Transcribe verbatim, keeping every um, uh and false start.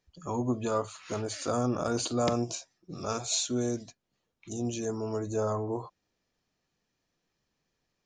Ibihugu bya Afghanistan, Iceland na Suède byinjiye mu muryango.